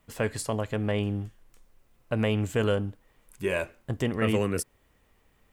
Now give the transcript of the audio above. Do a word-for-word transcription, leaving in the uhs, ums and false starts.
focused on like a main, a main villain. Yeah, and didn't really.